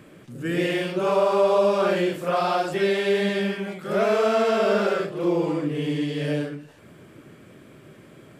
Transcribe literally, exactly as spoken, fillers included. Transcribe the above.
Vino ifrazim cătuniem